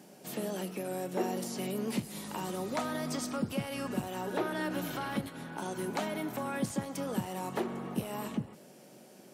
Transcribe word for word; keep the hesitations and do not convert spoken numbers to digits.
Feel like you're about to sink. I don't wanna just forget you, but I wanna be fine. I'll be waiting for a sign to light up, yeah.